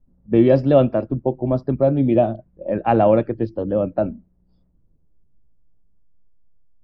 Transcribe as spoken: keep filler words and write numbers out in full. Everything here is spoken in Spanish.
Debías levantarte un poco más temprano y mira eh, a la hora que te estás levantando.